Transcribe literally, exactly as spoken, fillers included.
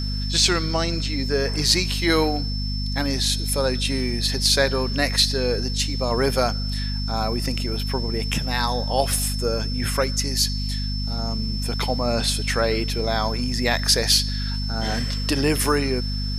Just to remind you that Ezekiel and his fellow Jews had settled next to the Chebar River. Uh, we think it was probably a canal off the Euphrates um, for commerce, for trade, to allow easy access and delivery of